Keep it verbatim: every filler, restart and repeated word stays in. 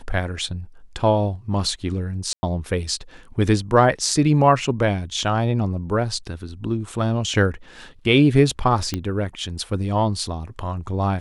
Patterson, tall, muscular, and solemn-faced, with his bright city marshal badge shining on the breast of his blue flannel shirt, gave his posse directions for the onslaught upon Goliath.